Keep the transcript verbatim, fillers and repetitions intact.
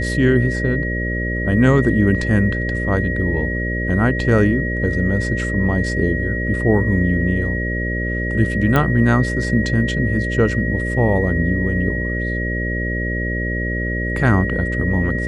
"Monsieur," he said, "I know that you intend to fight a duel, and I tell you, as a message from my Savior, before whom you kneel, that if you do not renounce this intention, his judgment will fall on you and yours." The Count, after a moment,